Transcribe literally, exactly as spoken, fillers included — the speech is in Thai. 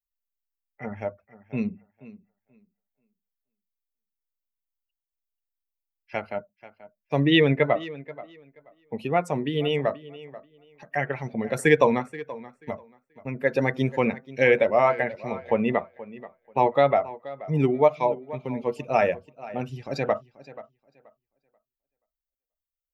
อาครับอืมครับๆซอมบี้มันก็แบบผมคิดว่าซอมบี้นี่แบบการกระทำของมันก็ซื่อตรงเนาะแบบมันก็จะมากินคนอะเออแต่ว่าการกระทำของคนนี่แบบเราก็แบบไม่รู้ว่าเขาคนคนหนึ่งเขาคิดอะไรอะบางทีเขาอาจจะแบบ